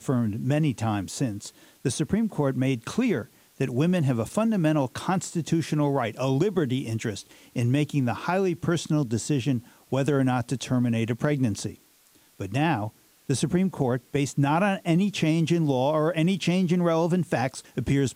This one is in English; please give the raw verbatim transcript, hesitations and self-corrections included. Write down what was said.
affirmed many times since, the Supreme Court made clear that women have a fundamental constitutional right, a liberty interest, in making the highly personal decision whether or not to terminate a pregnancy. But now, the Supreme Court, based not on any change in law or any change in relevant facts, appears